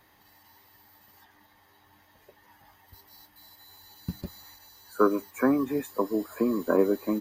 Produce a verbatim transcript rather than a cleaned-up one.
So the strangest of all things that ever came